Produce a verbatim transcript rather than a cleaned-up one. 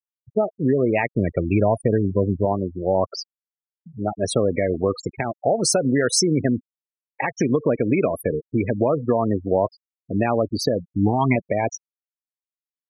he's not really acting like a leadoff hitter. He wasn't drawing his walks. Not necessarily a guy who works the count. All of a sudden, we are seeing him actually look like a leadoff hitter. He was drawing his walks, and now, like you said, long at bats.